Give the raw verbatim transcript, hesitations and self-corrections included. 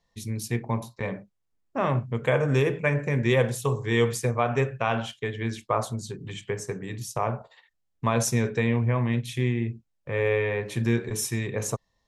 de não sei quanto tempo. Não, eu quero ler para entender, absorver, observar detalhes que às vezes passam des- despercebidos, sabe? Mas assim, eu tenho realmente é, tido esse, essa